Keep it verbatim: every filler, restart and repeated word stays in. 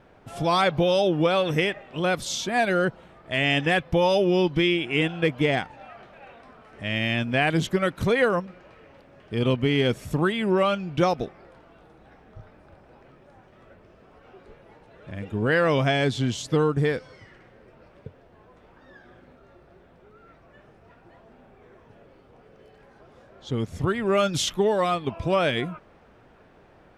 Fly ball well hit left center, and that ball will be in the gap. And that is going to clear him. It'll be a three-run double. And Guerrero has his third hit. So three-run score on the play.